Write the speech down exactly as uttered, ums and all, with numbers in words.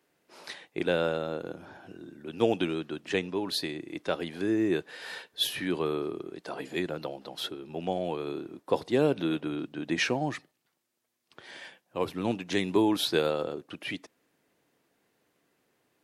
Et la, le nom de, de Jane Bowles est, est arrivé sur euh, est arrivé là dans, dans ce moment euh, cordial de, de, de d'échange. Alors le nom de Jane Bowles a tout de suite